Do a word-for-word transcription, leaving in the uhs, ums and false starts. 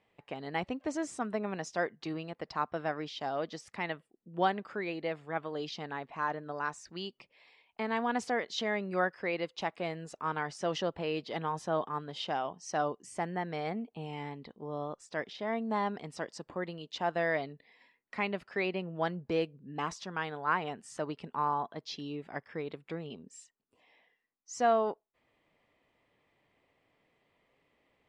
And I think this is something I'm going to start doing at the top of every show, just kind of one creative revelation I've had in the last week. And I want to start sharing your creative check-ins on our social page and also on the show. So send them in and we'll start sharing them and start supporting each other and kind of creating one big mastermind alliance so we can all achieve our creative dreams. So